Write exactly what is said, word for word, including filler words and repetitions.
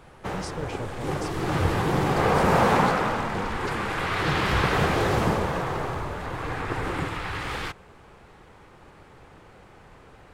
This special class